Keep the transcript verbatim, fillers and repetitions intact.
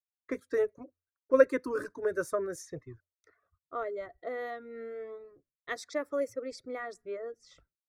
O que é que tu tens, qual é que é a tua recomendação nesse sentido? Olha, hum, acho que já falei sobre isto milhares de vezes,